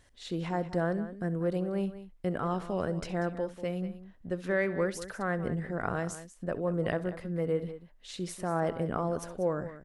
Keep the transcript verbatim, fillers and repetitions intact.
She had done, unwittingly, an awful and terrible thing, the very worst crime in her eyes that woman ever committed. She saw it in all its horror.